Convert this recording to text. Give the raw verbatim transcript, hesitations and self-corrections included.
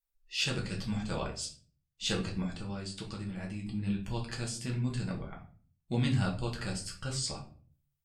شبكة محتوايز. شبكة محتوايز تقدم العديد من البودكاست المتنوعة، ومنها بودكاست قصة.